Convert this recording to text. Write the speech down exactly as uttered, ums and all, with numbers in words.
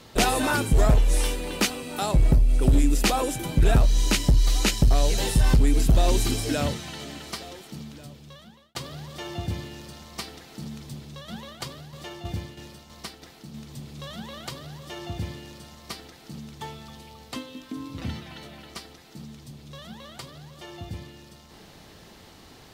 All my bros, oh, cause we was supposed to blow. Oh, we was supposed to blow.